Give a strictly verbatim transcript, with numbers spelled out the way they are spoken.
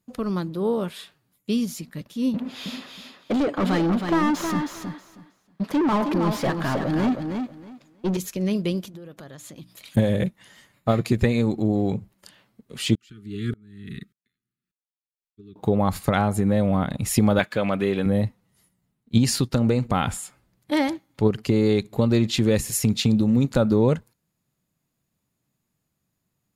por uma dor física aqui, ele vai e passa. Não tem mal que não se acaba, né? E diz que nem bem que dura para sempre. É, claro que tem o, o Chico Xavier, né, colocou uma frase, né, uma, em cima da cama dele, né? Isso também passa. É. Porque quando ele estivesse sentindo muita dor,